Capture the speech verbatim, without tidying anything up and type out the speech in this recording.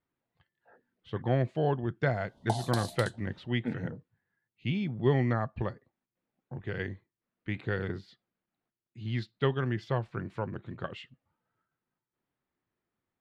So going forward with that, this is going to affect next week for him. He will not play, okay, because he's still going to be suffering from the concussion.